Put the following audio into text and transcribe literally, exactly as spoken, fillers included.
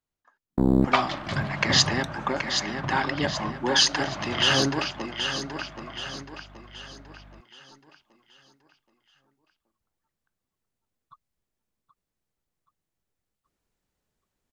Però en aquesta època a Itàlia el western té el seu